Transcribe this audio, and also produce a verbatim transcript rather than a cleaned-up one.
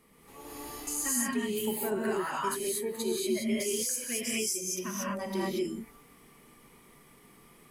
Sandy Bogart is reported in at least six cases in Tamil Nadu.